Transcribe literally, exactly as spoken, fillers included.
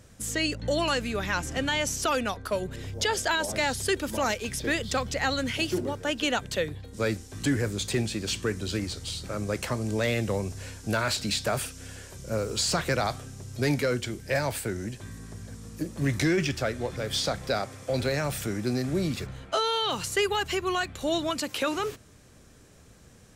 See all over your house, and they are so not cool. Just ask our Superfly expert, Doctor Alan Heath, what they get up to. They do have this tendency to spread diseases. Um, they come and land on nasty stuff, uh, suck it up, then go to our food, regurgitate what they've sucked up onto our food, and then we eat it. Oh, see why people like Paul want to kill them?